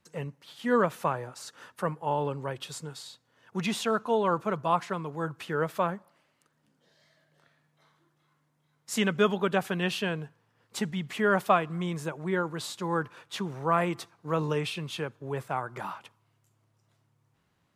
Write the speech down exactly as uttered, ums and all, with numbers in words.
and purify us from all unrighteousness. Would you circle or put a box around the word purify? See, in a biblical definition, to be purified means that we are restored to right relationship with our God.